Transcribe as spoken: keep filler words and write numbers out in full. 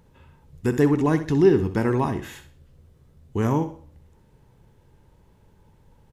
that they would like to live a better life. Well,